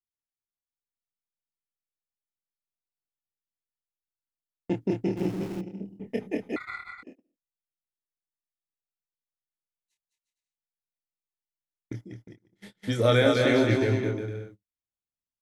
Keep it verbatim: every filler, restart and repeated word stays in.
Biz arayan şey oldu.